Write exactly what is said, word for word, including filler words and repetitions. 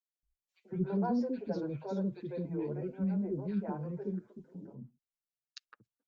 Diplomato dalla scuola superiore, non aveva un piano per il futuro.